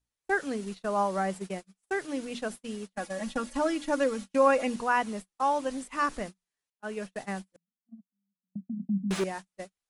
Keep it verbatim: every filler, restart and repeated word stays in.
Certainly we shall all rise again. Certainly we shall see each other, and shall tell each other with joy and gladness all that has happened, Alyosha answered, enthusiastic.